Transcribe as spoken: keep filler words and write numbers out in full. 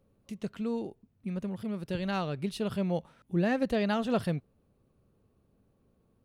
תתקלו אם אתם הולכים לווטרינר הרגיל שלכם, או אולי הווטרינר שלכם